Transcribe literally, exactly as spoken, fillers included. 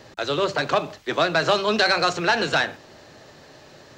Also los, dann kommt. Wir wollen bei Sonnenuntergang aus dem Lande sein.